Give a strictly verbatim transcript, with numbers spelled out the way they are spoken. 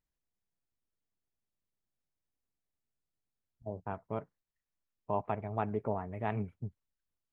ใช่ครับก็พอฟันกลางวันไปก่อนแล้วกัน